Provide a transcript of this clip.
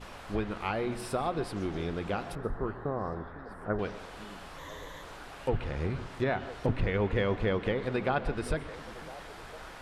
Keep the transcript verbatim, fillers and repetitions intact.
when I saw this movie and they got to the first song, I went, okay, yeah, okay, okay, okay, okay. And they got to the second.